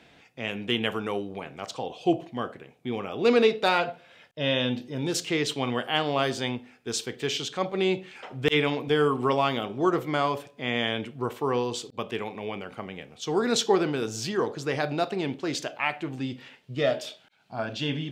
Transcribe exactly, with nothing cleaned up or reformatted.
and they never know when. That's called hope marketing. We want to eliminate that. And in this case, when we're analyzing this fictitious company, they don't, they're relying on word of mouth and referrals, but they don't know when they're coming in. So we're going to score them at a zero because they have nothing in place to actively get uh, J V